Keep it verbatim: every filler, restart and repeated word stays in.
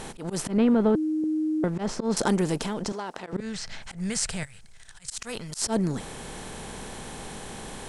It was the name of those vessels under the Count de la Pérouse had miscarried. I straightened suddenly.